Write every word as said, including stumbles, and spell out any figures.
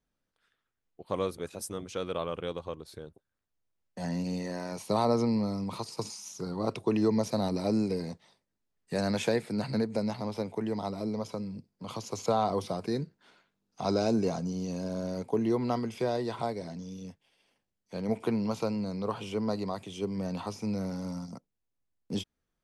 وخلاص بقيت حاسس ان انا مش قادر على الرياضة خالص يعني. يعني الصراحة لازم نخصص وقت كل يوم مثلا على الأقل. يعني أنا شايف إن إحنا نبدأ إن إحنا مثلا كل يوم على الأقل مثلا نخصص ساعة أو ساعتين على الأقل. يعني آه، كل يوم نعمل فيها أي حاجة يعني. يعني ممكن مثلا نروح الجيم، أجي معاك الجيم. يعني حاسس إن